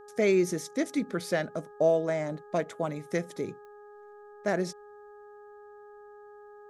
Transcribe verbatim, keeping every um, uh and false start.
phase is fifty percent of all land by twenty fifty. That is